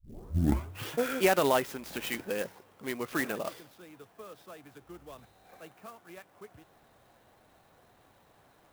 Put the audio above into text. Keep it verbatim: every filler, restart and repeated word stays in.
He had a license to shoot there. I mean, we're three nil up. You can see the first save is a good one, but they can't react quickly.